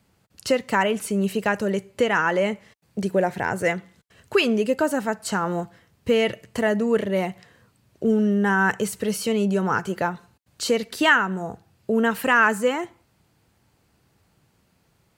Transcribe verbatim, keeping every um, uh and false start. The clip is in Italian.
cercare il significato letterale di quella frase. Quindi che cosa facciamo per tradurre una espressione idiomatica? Cerchiamo una frase